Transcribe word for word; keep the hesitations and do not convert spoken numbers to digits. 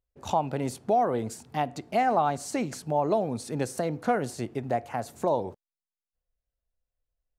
Companies' borrowings and the airline seeks more loans in the same currency in their cash flow.